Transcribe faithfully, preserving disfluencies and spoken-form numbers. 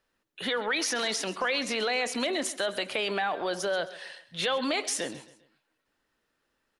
here recently, some crazy last minute stuff that came out was uh, Joe Mixon.